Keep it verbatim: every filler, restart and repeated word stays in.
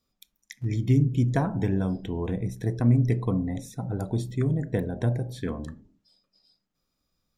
L'identità dell'autore è strettamente connessa alla questione della datazione.